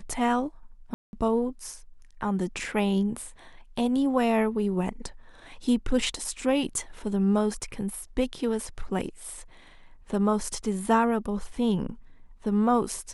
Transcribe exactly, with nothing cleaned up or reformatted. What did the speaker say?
hotel, on boats, on the trains, anywhere we went, he pushed straight for the most conspicuous place, the most desirable thing, the most